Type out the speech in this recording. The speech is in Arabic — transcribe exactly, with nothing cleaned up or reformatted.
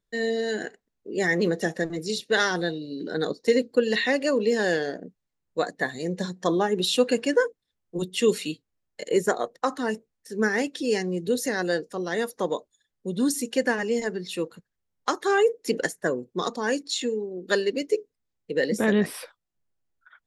آه، يعني ما تعتمديش بقى على ال... انا قلت لك كل حاجة وليها وقتها. يعني انت هتطلعي بالشوكة كده وتشوفي اذا قطعت معاكي، يعني دوسي على طلعيها في طبق ودوسي كده عليها بالشوكة. قطعت تبقى استوت، ما قطعتش وغلبتك يبقى يبقى لسه نايم. لسه.